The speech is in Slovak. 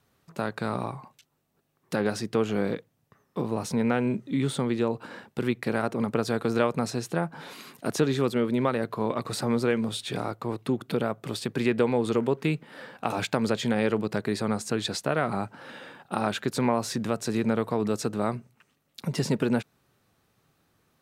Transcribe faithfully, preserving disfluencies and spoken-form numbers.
tak, tak asi to, že vlastne na ju som videl prvýkrát, ona pracuje ako zdravotná sestra a celý život sme ju vnímali ako, ako samozrejmosť, ako tú, ktorá proste príde domov z roboty a až tam začína jej robota, kedy sa o nás celý čas stará a, a až keď som mal asi dvadsaťjeden rokov alebo dvadsaťdva, tesne pred našim